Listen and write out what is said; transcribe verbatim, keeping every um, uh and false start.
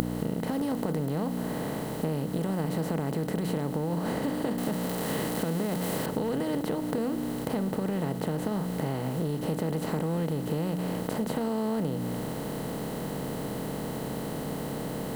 편이었거든요. 네, 일어나셔서 라디오 들으시라고. 그런데 오늘은 조금 템포를 낮춰서 네, 이 계절에 잘 어울리게 천천히